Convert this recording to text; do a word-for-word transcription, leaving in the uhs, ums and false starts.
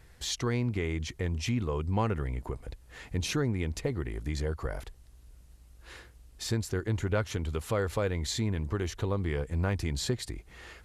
strain gauge, and G-load monitoring equipment, ensuring the integrity of these aircraft. Since their introduction to the firefighting scene in British Columbia in nineteen sixty,